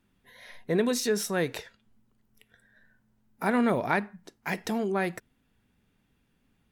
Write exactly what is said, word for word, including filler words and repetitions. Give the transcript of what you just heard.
And it was just like, I don't know. I, I don't like